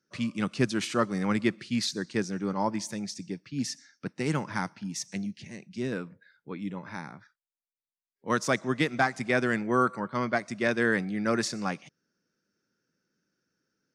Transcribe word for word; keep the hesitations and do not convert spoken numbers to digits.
you know, kids are struggling. They want to give peace to their kids. And they're doing all these things to give peace, but they don't have peace, and you can't give what you don't have. Or it's like we're getting back together in work, and we're coming back together, and you're noticing like,